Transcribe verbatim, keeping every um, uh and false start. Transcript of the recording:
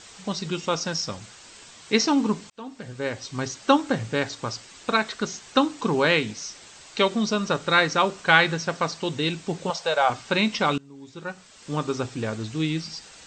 conseguiu sua ascensão. Esse é um grupo tão perverso, mas tão perverso, com as práticas tão cruéis, que alguns anos atrás a Al-Qaeda se afastou dele por considerar a Frente al-Nusra, uma das afiliadas do ISIS,